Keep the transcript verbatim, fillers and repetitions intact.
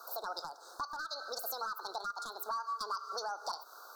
signal will be heard. But for hacking, we just assume we'll have something good enough that transits well, and that we will get it.